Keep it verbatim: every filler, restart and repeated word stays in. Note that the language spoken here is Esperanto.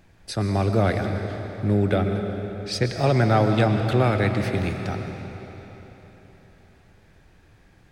Son malgajan, nudan, sed almenaŭ jam klare difinitan.